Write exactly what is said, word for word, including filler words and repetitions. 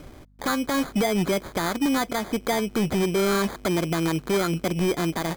Qantas dan Jetstar mengoperasikan tujuh belas penerbangan pulang pergi antara